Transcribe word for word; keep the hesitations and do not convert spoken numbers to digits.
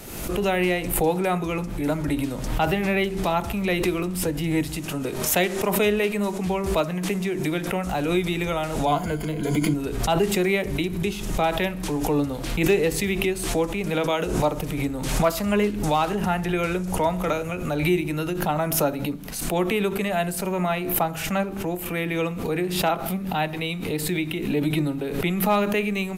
തൊട്ടുതാഴെയായി fog ലാമ്പുകളും ഇടം പിടിക്കുന്നു. അതിനിടയിൽ പാർക്കിംഗ് ലൈറ്റുകളും സജ്ജീകരിച്ചിട്ടുണ്ട്. സൈഡ് പ്രൊഫൈലിലേക്ക് നോക്കുമ്പോൾ പതിനെട്ട് ഇഞ്ച് ഡ്യുവൽ ടോൺ അലോയ് വീലുകളാണ് വാഹനത്തിന് ലഭിക്കുന്നത്. അത് ചെറിയ ഡീപ് ഡിഷ് പാറ്റേൺ ഉൾക്കൊള്ളുന്നു. ഇത് എസ് യു വിക്ക് സ്പോർട്ടി നിലപാട് വർദ്ധിപ്പിക്കുന്നു. വശങ്ങളിൽ വാതിൽ ഹാൻഡിലുകളിലും ക്രോം ഘടകങ്ങൾ നൽകിയിരിക്കുന്നത് കാണാൻ സാധിക്കും. സ്പോർട്ടി ലുക്കിന് അനുസൃതമായി ഫംഗ്ഷണൽ റൂഫ് റെയിലുകളും ഒരു ഷാർക്ക് ഫിൻ ആന്റിനയും എസ് യു വിക്ക് ലഭിക്കുന്നുണ്ട്. പിൻഭാഗത്തേക്ക് നീങ്ങും